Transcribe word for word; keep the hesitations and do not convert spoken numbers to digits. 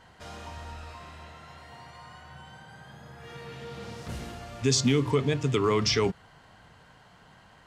This new equipment that the Roadshow